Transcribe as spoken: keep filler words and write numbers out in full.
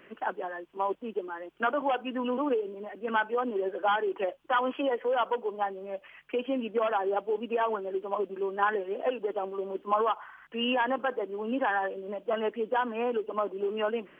ချပြတာကျွန်တော်သိကြပါတယ်နောက်တစ်ခုကပြည်သူလူထုတွေအနေနဲ့အပြင်မှာပြောနေတဲ့စကားတွေထက်တာဝန်ရှိတဲ့ဆိုရပုဂ္ဂိုလ်များအနေနဲ့ဖြည့်ရှင်းပြီးပြောတာတွေကပိုပြီးတရားဝင်တယ်လို့ကျွန်တော်တို့ဒီလိုနားလည်တယ်အဲ့ဒီအတွက်ကြောင့်မလို့ကျွန်တော်တို့ကဒီအားနဲ့ပတ်သက်ပြီးဝန်ကြီးဌာနတွေအနေနဲ့ပြန်လည်ဖြေကြားမယ်လို့ကျွန်တော်တို့ဒီလိုမျိုးလေး